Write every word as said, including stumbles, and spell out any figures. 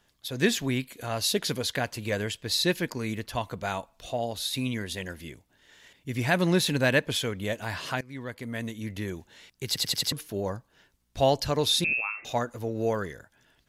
So this week, uh, six of us got together specifically to talk about Paul Senior's interview. If you haven't listened to that episode yet, I highly recommend that you do. It's for Paul Tuttle Senior, Heart of a Warrior.